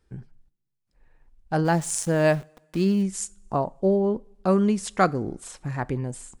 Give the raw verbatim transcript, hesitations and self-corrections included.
Alas, sir, these are all only struggles for happiness.